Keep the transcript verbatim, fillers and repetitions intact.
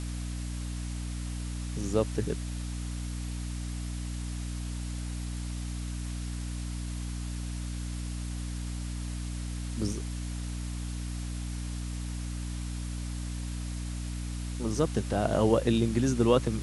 بالظبط كده. بز- بالظبط. انت هو الانجليزي دلوقتي